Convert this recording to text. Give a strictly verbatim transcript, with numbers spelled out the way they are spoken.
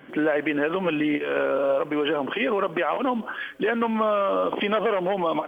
اللاعبين هذوم اللي ربي وجههم خير وربي يعاونهم، لانهم في نظرهم هم